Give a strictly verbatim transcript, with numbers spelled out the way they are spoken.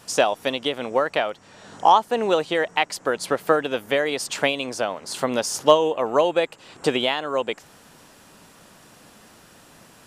self in a given workout, often we'll hear experts refer to the various training zones, from the slow aerobic to the anaerobic